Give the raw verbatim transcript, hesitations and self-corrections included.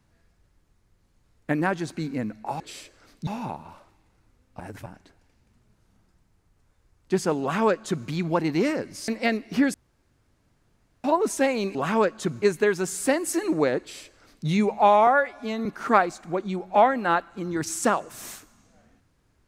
And now just be in awe of that. Just allow it to be what it is. And, and here's Paul is saying, allow it to, is there's a sense in which you are in Christ what you are not in yourself.